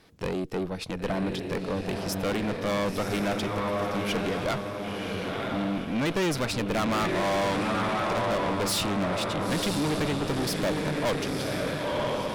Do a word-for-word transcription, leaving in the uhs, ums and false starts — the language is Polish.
tej, tej właśnie dramy, czy tego, tej historii, no to trochę inaczej to potem przebiega. No i to jest właśnie drama o trochę o bezsilności. Znaczy mówię tak, jakby to był spektakl. O czym?